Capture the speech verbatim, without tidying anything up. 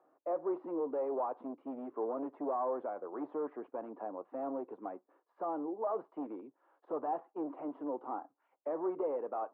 every single day watching T V for one to two hours, either research or spending time with family, because my son loves T V. So that's intentional time. Every day at about